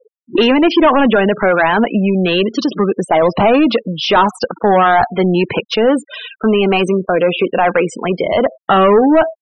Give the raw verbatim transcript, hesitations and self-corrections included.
even if you don't want to join the program, you need to just look at the sales page just for the new pictures from the amazing photo shoot that I recently did. Oh